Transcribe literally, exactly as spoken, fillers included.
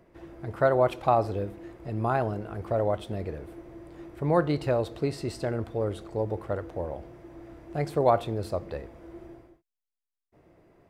on CreditWatch Positive and Mylan on CreditWatch Negative. For more details, please see Standard and Poor's Global Credit Portal. Thanks for watching this update.